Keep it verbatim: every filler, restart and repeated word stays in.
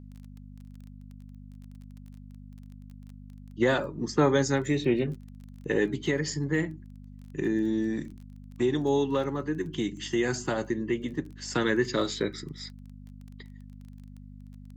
Ya Mustafa, ben sana bir şey söyleyeceğim. Ee, bir keresinde e, benim oğullarıma dedim ki işte yaz tatilinde gidip sanayide çalışacaksınız.